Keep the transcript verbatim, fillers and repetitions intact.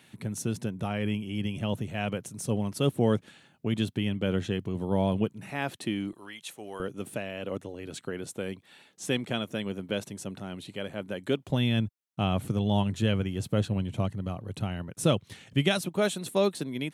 consistent dieting, eating, healthy habits, and so on and so forth, we'd just be in better shape overall and wouldn't have to reach for the fad or the latest, greatest thing. Same kind of thing with investing sometimes. You got to have that good plan uh, for the longevity, especially when you're talking about retirement. So if you got some questions, folks, and you need